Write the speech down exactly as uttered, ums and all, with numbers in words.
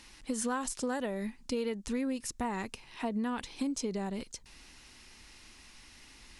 His last letter, dated three weeks back, had not hinted at it.